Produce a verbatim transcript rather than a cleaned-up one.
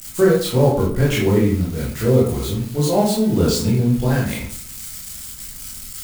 Fritz, while perpetuating the ventriloquism, was also listening and planning.